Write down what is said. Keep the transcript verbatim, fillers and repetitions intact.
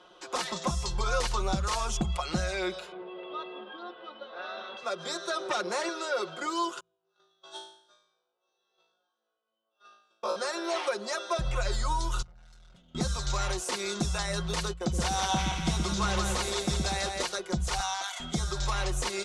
Папа, папа был понарошку панельк. Набита панельная брюх. Панельного неба краюх. Еду по России, не доеду до конца. Еду по России, не доеду до конца. Еду по России.